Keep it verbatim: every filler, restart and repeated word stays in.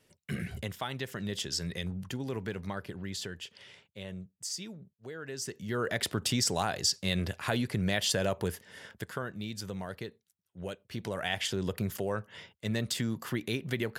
and find different niches and, and do a little bit of market research and see where it is that your expertise lies and how you can match that up with the current needs of the market, what people are actually looking for, and then to create video